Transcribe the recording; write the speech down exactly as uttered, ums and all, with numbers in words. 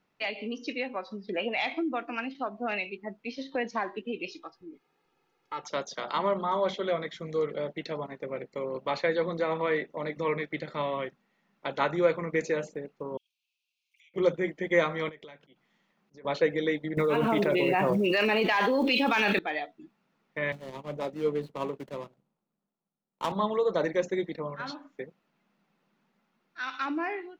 আর কি মিষ্টি পিঠা পছন্দ ছিল, কিন্তু এখন বর্তমানে সব ধরনের পিঠা, বিশেষ করে ঝাল পিঠাই বেশি পছন্দ। আচ্ছা আচ্ছা, আমার মাও আসলে অনেক সুন্দর আহ, পিঠা বানাইতে পারে, তো বাসায় যখন যাওয়া হয় অনেক ধরনের পিঠা খাওয়া হয়। আর দাদিও এখনো বেঁচে আছে, তো এগুলোর দিক থেকে আমি অনেক লাকি যে বাসায় গেলেই বিভিন্ন রকম পিঠা করে আলহামদুলিল্লাহ, খাওয়া হয়। মানে দাদু পিঠা বানাতে পারে আপনি। হ্যাঁ হ্যাঁ, আমার দাদিও বেশ ভালো পিঠা বানায়। আম্মা মূলত দাদির কাছ থেকে পিঠা বানানো আমার শিখছে। আ- আমার